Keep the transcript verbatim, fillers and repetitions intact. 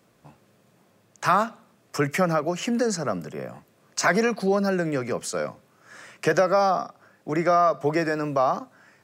다 불편하고 힘든 사람들이에요. 자기를 구원할 능력이 없어요. 게다가 우리가 보게 되는 바